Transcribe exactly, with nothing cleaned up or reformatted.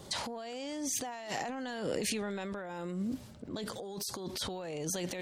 toys that, I don't know if you remember them, like old school toys. Like they're